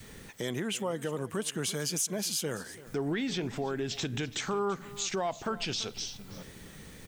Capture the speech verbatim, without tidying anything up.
And here's why Governor Pritzker says it's necessary. The reason for it is to deter straw purchases.